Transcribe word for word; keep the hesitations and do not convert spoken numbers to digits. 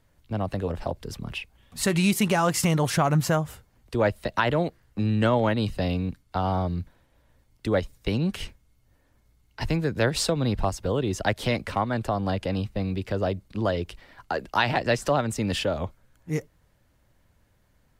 I don't think it would have helped as much. So do you think Alex Standell shot himself? Do I th- I don't know anything. Um, do I think? I think that there's so many possibilities. I can't comment on like anything because I like I I, ha- I still haven't seen the show. Yeah.